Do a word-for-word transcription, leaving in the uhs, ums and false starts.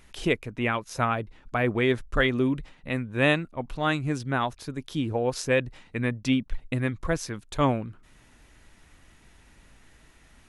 kick at the outside by way of prelude, and then, applying his mouth to the keyhole, said in a deep and impressive tone,